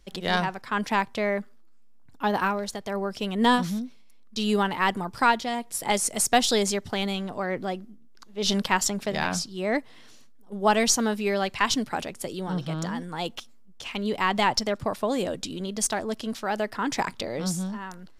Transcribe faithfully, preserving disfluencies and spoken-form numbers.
Like if yeah. you have a contractor, are the hours that they're working enough? Mm-hmm. Do you want to add more projects, as especially as you're planning or like vision casting for the yeah. next year? What are some of your like passion projects that you want mm-hmm. to get done? Like, can you add that to their portfolio? Do you need to start looking for other contractors? Mm-hmm. Um,